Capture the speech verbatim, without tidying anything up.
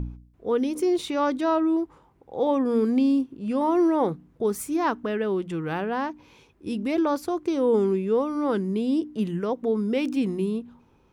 Òní tí ń ṣe ọjọ́rú, oòrùn ni yóò ràn, kò sí àpẹẹrẹ òjò rárá. Ìgbélọsókè oòrùn yóò ràn ní ìlọ́po méjì ní